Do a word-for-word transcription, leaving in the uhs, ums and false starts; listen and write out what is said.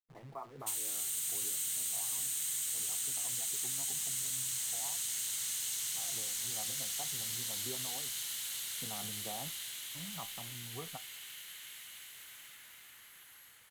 Ngày hôm qua mấy bài uh, cổ điển nó nhỏ thôi, rồi học cái âm nhạc thì cũng nó cũng không khó. Đó, để như là mấy bản sách thì là như là viên thôi, thì là mình ráng học xong bước lại